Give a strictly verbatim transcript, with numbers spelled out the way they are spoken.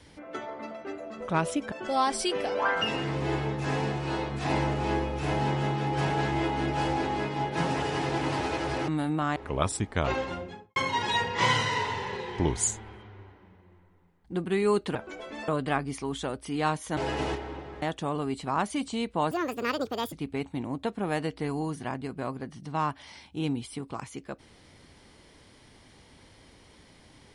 Klasika. Klasika. Klasika plus. Dobro jutro, dragi slušaoci, ja sam Maja Čolović-Vasić i pozivam vas da narednih pedeset pet minuta provedete uz Radio Beograd dva i emisiju Klasika.